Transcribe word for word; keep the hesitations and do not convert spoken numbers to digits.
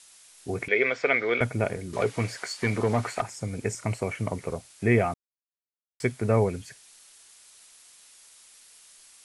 وتلاقيه مثلا بيقول لك لا الايفون ستاشر برو ماكس احسن من اس خمسة وعشرين الترا. ليه يا عم؟ ست ده هو اللي مسك.